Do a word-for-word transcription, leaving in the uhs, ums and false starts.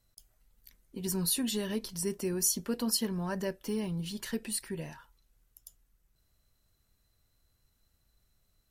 Ils ont suggéré qu'ils étaient aussi potentiellement adaptés à une vie crépusculaire.